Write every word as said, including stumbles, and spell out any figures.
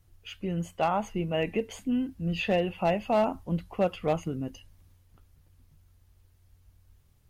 spielen Stars wie Mel Gibson, Michelle Pfeiffer und Kurt Russell mit.